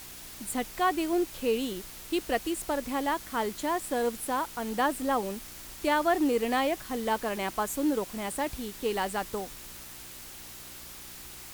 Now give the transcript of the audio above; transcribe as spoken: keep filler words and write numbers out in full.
झटका देऊन खेळी ही प्रतिस्पर्ध्याला खालच्या सर्व्हचा अंदाज लावून त्यावर निर्णायक हल्ला करण्यापासून रोखण्यासाठी केला जातो.